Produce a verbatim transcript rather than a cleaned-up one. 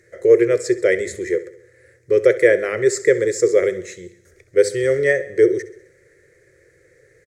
a koordinaci tajných služeb. Byl také náměstkem ministra zahraničí. Ve sněmovně byl už